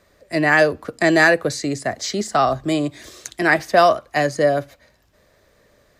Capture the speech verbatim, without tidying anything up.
inadequ- inadequacies that she saw of me. And I felt as if